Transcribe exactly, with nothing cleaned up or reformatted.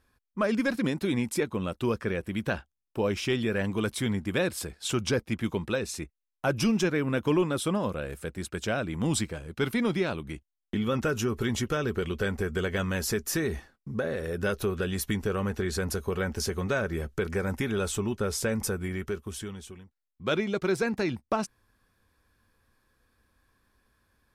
Ma il divertimento inizia con la tua creatività. Puoi scegliere angolazioni diverse, soggetti più complessi, aggiungere una colonna sonora, effetti speciali, musica e perfino dialoghi. Il vantaggio principale per l'utente della gamma S C, beh, è dato dagli spinterometri senza corrente secondaria per garantire l'assoluta assenza di ripercussioni sull'impianto. Barilla presenta il Pass